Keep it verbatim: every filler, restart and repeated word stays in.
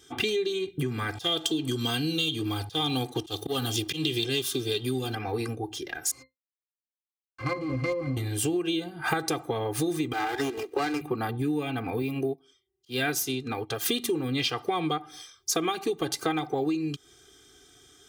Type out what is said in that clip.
Pili, Jumatatu, Jumanne, Jumatano kutakuwa na vipindi virefu vya jua na mawingu kiasi. Hali ya hewa ni nzuri hata kwa wavuvi baharini, kwani kuna jua na mawingu kiasi, na utafiti unaonyesha kwamba samaki hupatikana kwa wingi